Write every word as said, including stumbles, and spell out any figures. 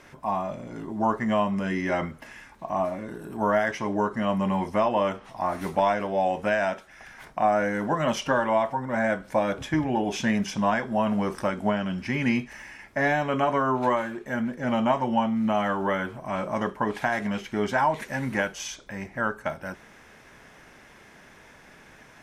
uh, working on the, um, uh, we're actually working on the novella, uh, Goodbye to All That. Uh, we're going to start off, we're going to have uh, two little scenes tonight, one with uh, Gwen and Jeannie, and another, uh, in, in another one, our uh, uh, other protagonist goes out and gets a haircut.